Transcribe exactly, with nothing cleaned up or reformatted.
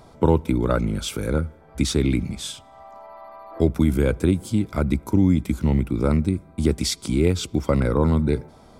πρώτη ουράνια σφαίρα της Ελλήνης, όπου η Βεατρίκη αντικρούει τη γνώμη του Δάντη για τις σκιές που φανερώνονται